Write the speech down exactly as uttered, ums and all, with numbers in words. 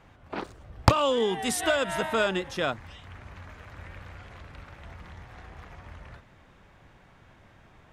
Bold disturbs the furniture.